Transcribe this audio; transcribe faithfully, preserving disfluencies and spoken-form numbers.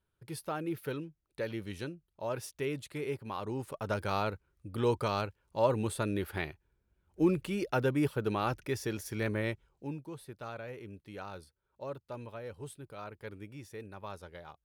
Pakistani film, ٹیلی vision اور stage کے ایک معروف اداکار، گلوکار اور مصنف ہیں۔ ان کی ادبی خدمات کے سلسلے میں ان کو ستارۂ امتیاز اور تمغۂ حسن کارکردگی سے نوازا گیا۔